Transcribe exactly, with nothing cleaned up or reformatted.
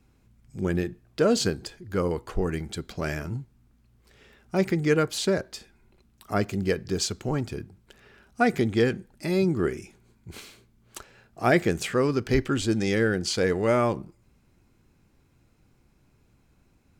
When it doesn't go according to plan, I can get upset. I can get disappointed. I can get angry. I can throw the papers in the air and say, well,